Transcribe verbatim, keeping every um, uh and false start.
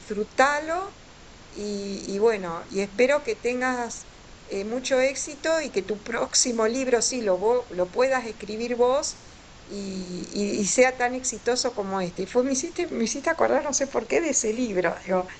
disfrútalo y, y bueno, y espero que tengas eh, mucho éxito y que tu próximo libro sí lo, vo- lo puedas escribir vos y, y- y sea tan exitoso como este. Y fue, me hiciste, me hiciste acordar, no sé por qué, de ese libro. Digo,